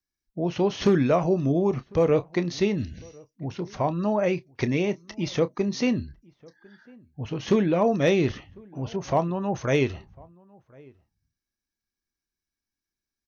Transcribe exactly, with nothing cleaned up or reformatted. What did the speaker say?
Og så sulla ho mor på røkken sin, og så fann ho ei knet i søkken sin. Og så sulla ho meir, og så fann ho noe fleir.